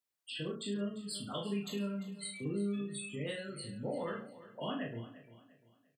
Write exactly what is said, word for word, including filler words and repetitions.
Show tunes, novelty tunes, blues, jazz, and more on everyone.